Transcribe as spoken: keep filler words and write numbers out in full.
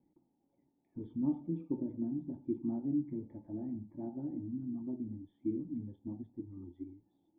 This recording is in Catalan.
Els nostres governants afirmaven que el català entrava en una nova dimensió en les noves tecnologies.